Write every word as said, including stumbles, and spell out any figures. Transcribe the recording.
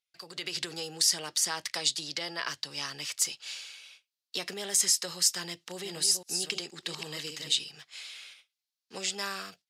Jako kdybych do něj musela psát každý den a to já nechci. Jakmile se z toho stane povinnost, nikdy u toho nevydržím. Možná